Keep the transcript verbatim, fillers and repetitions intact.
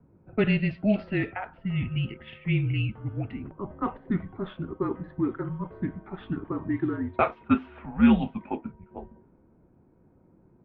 but it is also absolutely extremely rewarding. I'm absolutely passionate about this work, and I'm absolutely passionate about legal aid. That's the thrill of the public